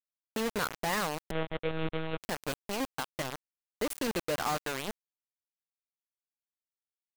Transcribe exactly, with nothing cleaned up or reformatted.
He was not bound because the hands off him. This seemed a good augury.